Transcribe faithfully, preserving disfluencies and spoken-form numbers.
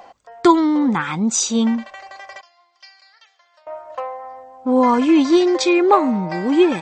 东南青。我欲因之梦吴越，